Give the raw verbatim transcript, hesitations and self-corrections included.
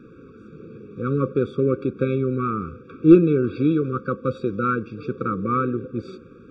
É uma pessoa que tem uma energia, uma capacidade de trabalho